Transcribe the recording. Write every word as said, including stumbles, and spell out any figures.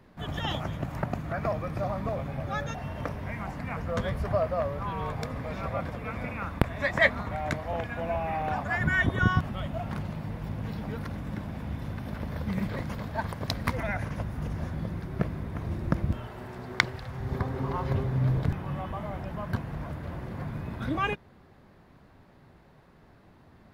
难道我们吃憨豆了吗？这个没吃饭到，这这。哦，过啦。这边有。你妈的！